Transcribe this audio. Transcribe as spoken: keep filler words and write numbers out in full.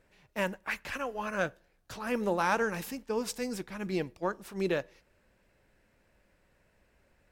And I kind of want to climb the ladder, and I think those things are kind of be important for me to